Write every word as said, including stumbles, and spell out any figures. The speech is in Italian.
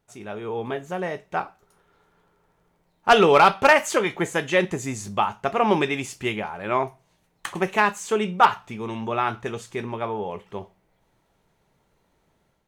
Sì, l'avevo mezza letta. Allora, apprezzo che questa gente si sbatta, però mo me devi spiegare, no? Come cazzo li batti con un volante e lo schermo capovolto?